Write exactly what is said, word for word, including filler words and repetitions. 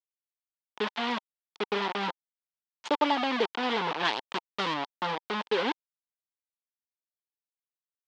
Thứ hai, sô-cô-la ben. Sô-cô-la ben được coi là một loại thực phẩm giàu dinh dưỡng.